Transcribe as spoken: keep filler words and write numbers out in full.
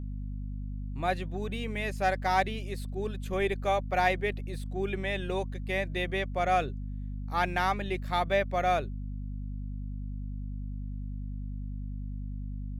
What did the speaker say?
मजबूरीमे सरकारी इसकुल छोड़ि कऽ प्राइवेट इसकुलमे लोककेँ देबय पड़ल आ नाम लिखाबय पड़ल।